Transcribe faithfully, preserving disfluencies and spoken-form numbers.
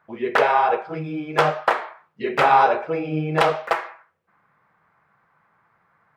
Well, you gotta clean up, you gotta clean up.